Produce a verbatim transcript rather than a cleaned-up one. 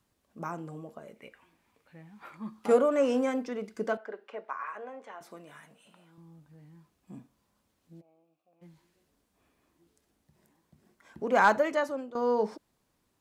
마흔 넘어가야 돼요. 그래요? 결혼의 인연줄이 그닥 그렇게 많은 자손이 아니에요. 어, 그래요? 응. 네. 우리 아들 자손도